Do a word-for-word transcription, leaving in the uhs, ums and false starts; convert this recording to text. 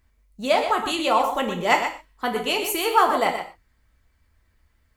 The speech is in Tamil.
ஏன்பா டிவி ஆஃப் பண்ணீங்க? அந்த கேம் சேவ் ஆகல.